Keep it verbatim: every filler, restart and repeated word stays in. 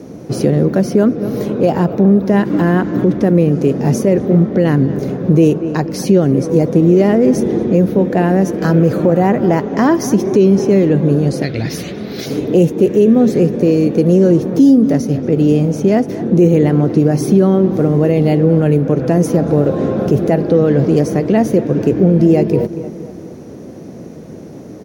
de Educación eh, apunta a justamente hacer un plan de acciones y actividades enfocadas a mejorar la asistencia de los niños a clase. Este, hemos este, tenido distintas experiencias, desde la motivación, promover en el alumno la importancia por que estar todos los días a clase, porque un día que